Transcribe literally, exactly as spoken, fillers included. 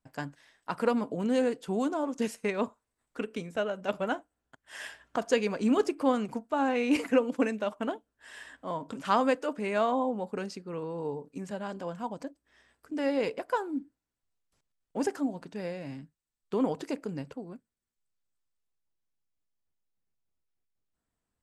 약간 "아 그러면 오늘 좋은 하루 되세요." 그렇게 인사를 한다거나 갑자기 막 이모티콘 굿바이 그런 거 보낸다거나 어 "그럼 다음에 또 봬요." 뭐 그런 식으로 인사를 한다고는 하거든. 근데 약간 어색한 것 같기도 해. 너는 어떻게 끝내 톡을?